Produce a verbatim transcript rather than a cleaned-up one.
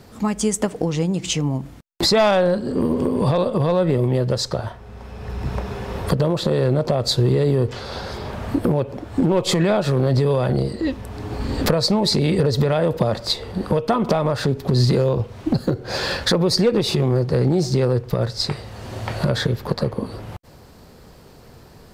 Хматистов уже ни к чему. Вся в голове у меня доска, потому что я нотацию, я ее вот ночью ляжу на диване, проснусь и разбираю партию. Вот там, там ошибку сделал, чтобы в следующем это не сделать партии ошибку такую.